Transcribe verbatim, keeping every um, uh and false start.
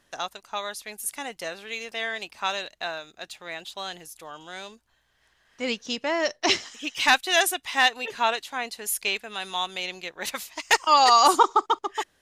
South of Colorado Springs. It's kind of deserty there, and he caught a, um, a tarantula in his dorm room. Did he keep it? He kept it as a pet, and we caught it trying to escape, and my mom made him get rid of it. Oh.